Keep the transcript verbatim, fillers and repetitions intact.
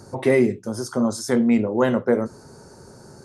Ok, entonces conoces el Milo. Bueno, pero